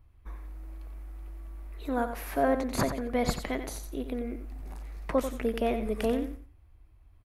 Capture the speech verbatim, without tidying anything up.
You're like third and second best pets you can possibly get in the game.